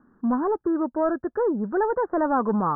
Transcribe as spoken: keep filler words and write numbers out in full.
மாலத்தீவு போறதுக்கு இவ்வளவுதான் செலவாகுமா?